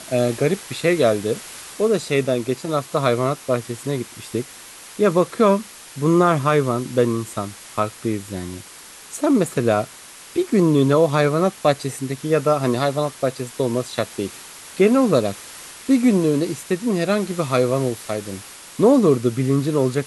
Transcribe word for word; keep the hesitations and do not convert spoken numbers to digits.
e, garip bir şey geldi. O da şeyden, geçen hafta hayvanat bahçesine gitmiştik. Ya bakıyorum, bunlar hayvan, ben insan. Farklıyız yani. Sen mesela bir günlüğüne o hayvanat bahçesindeki, ya da hani hayvanat bahçesinde olması şart değil, genel olarak bir günlüğüne istediğin herhangi bir hayvan olsaydın ne olurdu, bilincin olacak